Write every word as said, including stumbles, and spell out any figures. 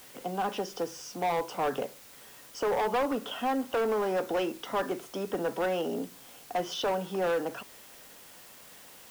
and not just a small target. So although we can thermally ablate targets deep in the brain, as shown here in the